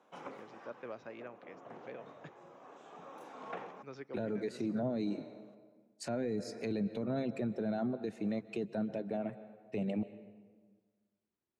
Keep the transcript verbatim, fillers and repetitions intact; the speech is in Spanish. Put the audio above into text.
Ejercitar te vas a ir aunque esté feo. No sé qué Claro que sí, ¿no? Y, ¿sabes? El entorno en el que entrenamos define qué tantas ganas tenemos